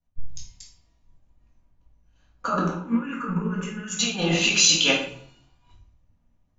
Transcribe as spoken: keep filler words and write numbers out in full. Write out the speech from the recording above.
Когда у Нолика было день рождения в фиксике?